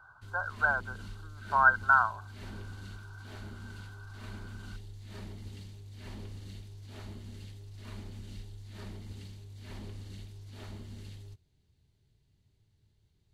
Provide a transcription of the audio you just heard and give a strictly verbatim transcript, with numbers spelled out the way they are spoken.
Set red at C five now.